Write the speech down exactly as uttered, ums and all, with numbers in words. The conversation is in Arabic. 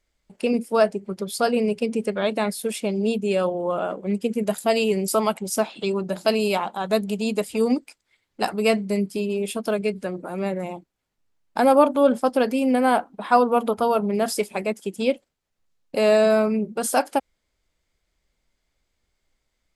تتحكمي في وقتك وتوصلي انك انت تبعدي عن السوشيال ميديا و... وانك انت تدخلي نظام اكل صحي وتدخلي ع- عادات جديدة في يومك. لا بجد انت شاطرة جدا بأمانة يعني. انا برضو الفترة دي ان انا بحاول برضو اطور من نفسي في حاجات كتير. أم، بس اكتر